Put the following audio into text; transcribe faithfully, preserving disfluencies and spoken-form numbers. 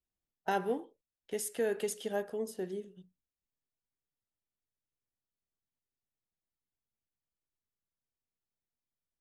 Ah bon? Qu'est-ce que qu'est-ce qu'il raconte ce livre?